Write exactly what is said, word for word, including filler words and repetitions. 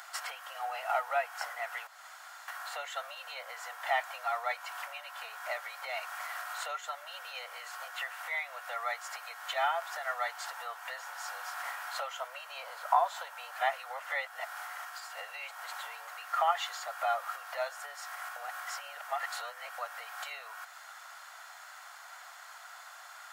It's taking away our rights in every way. Social media is impacting our right to communicate every day. Social media is interfering with our rights to get jobs and our rights to build businesses. Social media is also being we're very to be cautious about who does this and what they do.